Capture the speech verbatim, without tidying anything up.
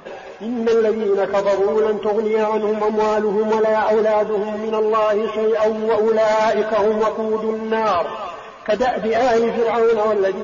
إن الذين كفروا لن تغني عنهم أموالهم ولا أولادهم من الله شيئا وأولئك هم وقود النار كدأب آل فرعون والذين